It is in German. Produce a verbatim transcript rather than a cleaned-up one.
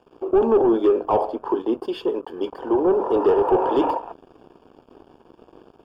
beunruhigen auch die politischen Entwicklungen in der Republik